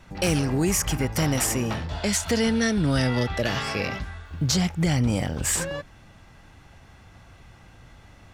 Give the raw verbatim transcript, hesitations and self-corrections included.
El whisky de Tennessee estrena nuevo traje. Jack Daniel's.